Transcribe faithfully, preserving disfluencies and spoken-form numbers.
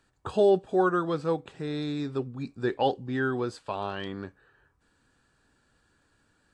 Cole Porter was okay. The wheat, the alt beer was fine.